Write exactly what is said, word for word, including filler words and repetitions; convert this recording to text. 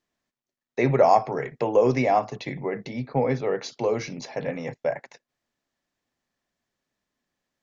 They would operate below the altitude where decoys or explosions had any effect.